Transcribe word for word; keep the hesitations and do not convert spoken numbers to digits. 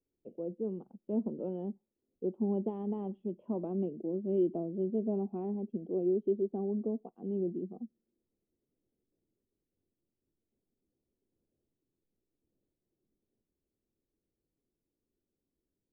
国境嘛，所以很多人就通过加拿大去跳板美国，所以导致这边的华人还挺多，尤其是像温哥华那个地方。